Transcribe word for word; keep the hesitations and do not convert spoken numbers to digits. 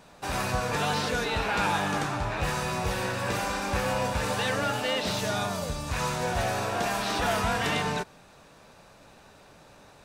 And I'll show you how. They run this show. Sure, run it.